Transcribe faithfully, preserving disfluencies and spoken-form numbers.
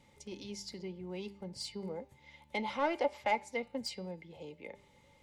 is to the U A consumer and how it affects their consumer behavior.